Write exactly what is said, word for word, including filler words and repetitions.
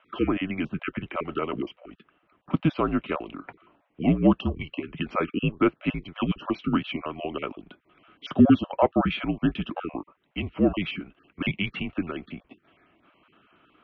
culminating as the Deputy Commandant at West Point. Put this on your calendar. World War Two weekend inside Old Bethpage Village Restoration on Long Island. Scores of operational vintage armor in formation, May eighteenth and nineteenth.